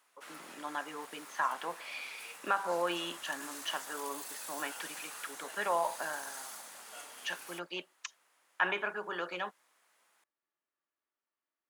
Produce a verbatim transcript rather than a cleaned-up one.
non avevo pensato, ma poi cioè, non ci avevo in questo momento riflettuto, però eh, cioè, quello che a me proprio quello che non